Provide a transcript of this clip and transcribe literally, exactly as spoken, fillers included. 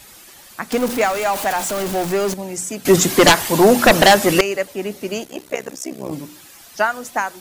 Aqui no Piauí, a operação envolveu os municípios de Piracuruca, Brasileira, Piripiri e Pedro segundo. Já no estado